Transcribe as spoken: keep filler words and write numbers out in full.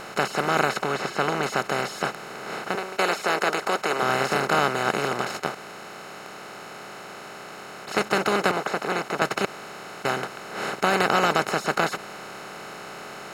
tässä marraskuisessa lumisateessa hänen mielessään kävi kotimaa ja sen kaamea ilmasto. Sitten tuntemukset ylittivät kirjan, paine alavatsassa kasvoi.